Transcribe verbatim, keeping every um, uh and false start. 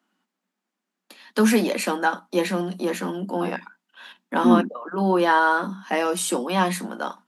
都是野生的，野生野生公园，然后有鹿呀，还有熊呀什么的。